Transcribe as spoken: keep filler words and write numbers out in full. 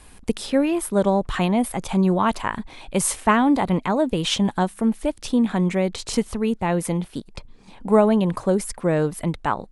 The curious little Pinus attenuata is found at an elevation of from fifteen hundred to three thousand feet, growing in close groves and belts.